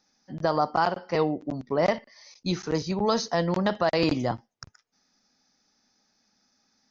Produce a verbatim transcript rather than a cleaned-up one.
de la part que heu omplert i fregiu-les en una paella.